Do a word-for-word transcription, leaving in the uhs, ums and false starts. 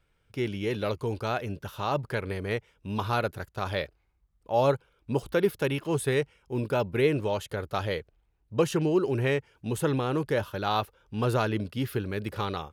کے لیے لڑکوں کا انتخاب کرنے میں مہارت رکھتا ہے اور مختلف طریقوں سے ان کا برین واش کرتا ہے، بشمول انہیں مسلمانوں کے خلاف مظالم کی فلمیں دکھانا۔